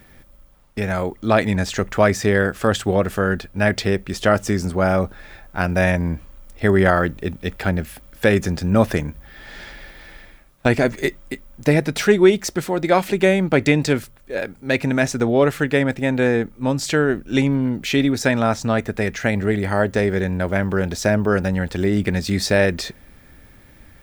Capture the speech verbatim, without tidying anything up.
you know, lightning has struck twice here. First Waterford, now Tip. You start seasons well, and then here we are. It, it kind of fades into nothing. Like I've, it, it, they had the three weeks before the Offaly game by dint of uh, making a mess of the Waterford game at the end of Munster. Liam Sheedy was saying last night that they had trained really hard, David, in November and December, and then you're into league. And as you said,